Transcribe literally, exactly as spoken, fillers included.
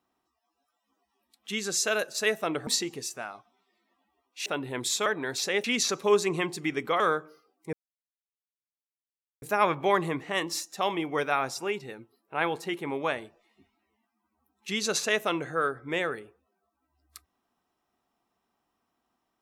Jesus said, saith unto her, Whom seekest thou? She saith unto him, Gardener, saith she, supposing him to be the gardener, If thou have borne him hence, tell me where thou hast laid him, and I will take him away. Jesus saith unto her, Mary.